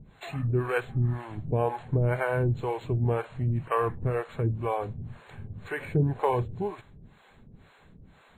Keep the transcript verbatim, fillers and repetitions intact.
See the rest me. Palms of my hands, also my feet are peroxide blonde. Friction causes push.